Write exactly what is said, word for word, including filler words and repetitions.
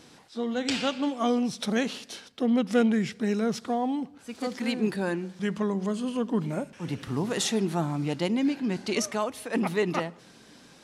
Så legger jeg dem alles terecht, damit, wenn die Spieler kommen, sich das kriegen können. Die Pullover ist so gut, ne? Oh, die Pullover ist schön warm. Ja, den nehme ich mit. Die ist gut für den Winter.